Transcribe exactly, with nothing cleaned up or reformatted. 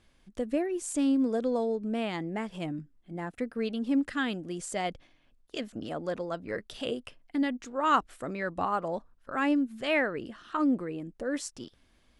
The very same little old man met him, and after greeting him kindly said, "Give me a little of your cake and a drop from your bottle, for I am very hungry and thirsty."